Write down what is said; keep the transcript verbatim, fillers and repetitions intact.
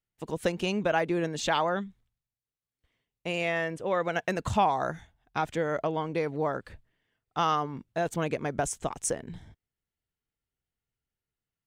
thinking, but I do it in the shower and or when I, in the car after a long day of work. Um, that's when I get my best thoughts in.